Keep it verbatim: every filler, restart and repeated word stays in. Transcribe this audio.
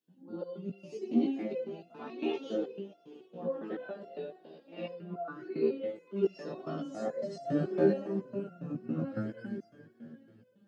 will be significantly financially more productive and more creative. So uncertain.